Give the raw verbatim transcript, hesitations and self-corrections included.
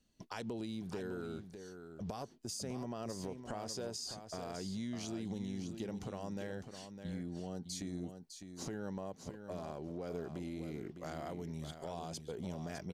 I believe they're, I believe they're about the same about amount the of a process. Of a process. Uh, usually, uh, when you usually get them put on there, put on there, you want you to want to clear them up, clear them uh, whether it be, uh, whether it be I, I wouldn't use gloss, but you know, matte